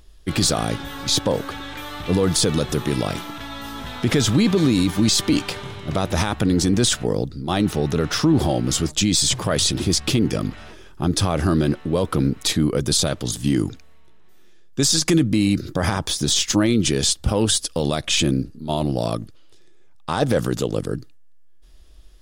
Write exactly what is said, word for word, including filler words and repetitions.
his eye, he spoke. The Lord said, "Let there be light." Because we believe, we speak about the happenings in this world, mindful that our true home is with Jesus Christ and his kingdom. I'm Todd Herman. Welcome to A Disciple's View. This is going to be perhaps the strangest post-election monologue I've ever delivered.